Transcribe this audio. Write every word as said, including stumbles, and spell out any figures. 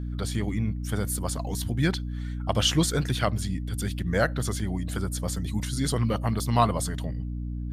das heroinversetzte Wasser ausprobiert, aber schlussendlich haben sie tatsächlich gemerkt, dass das heroinversetzte Wasser nicht gut für sie ist und haben haben das normale Wasser getrunken.